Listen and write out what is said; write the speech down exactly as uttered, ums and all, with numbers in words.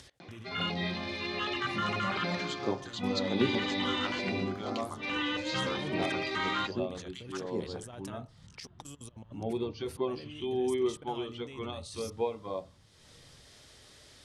Çok uzun zaman. Mogu da očekujem što su i uvek mogu da očekuju nas, to je borba